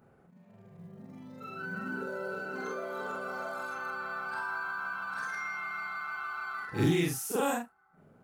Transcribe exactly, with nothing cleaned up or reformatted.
Лиса